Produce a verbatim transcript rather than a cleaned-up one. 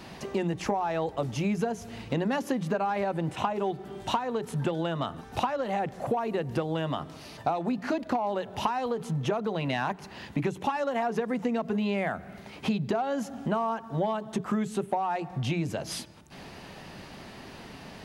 in the trial of Jesus in a message that I have entitled Pilate's Dilemma. Pilate had quite a dilemma. Uh, we could call it Pilate's juggling act because Pilate has everything up in the air. He does not want to crucify Jesus.